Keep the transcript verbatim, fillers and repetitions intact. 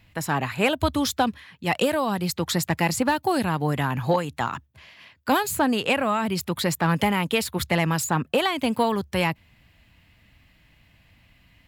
että saada helpotusta ja eroahdistuksesta kärsivää koiraa voidaan hoitaa. Kanssani eroahdistuksesta on tänään keskustelemassa eläinten kouluttaja